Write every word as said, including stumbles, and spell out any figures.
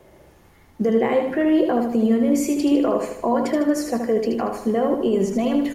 The library of the University of Ottawa's Faculty of Law is named